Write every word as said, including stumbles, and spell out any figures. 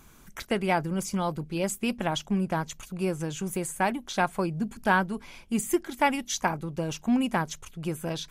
Secretariado Nacional do P S D para as Comunidades Portuguesas, José Cesário, que já foi deputado e secretário de Estado das Comunidades Portuguesas.